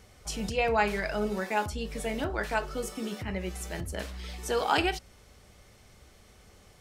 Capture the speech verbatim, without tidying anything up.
to D I Y your own workout tee, because I know workout clothes can be kind of expensive. So all you have to